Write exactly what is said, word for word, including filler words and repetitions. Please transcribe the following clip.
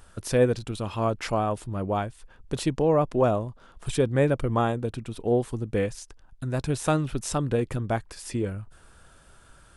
I'd say that it was a hard trial for my wife, but she bore up well, for she had made up her mind that it was all for the best, and that her sons would some day come back to see her.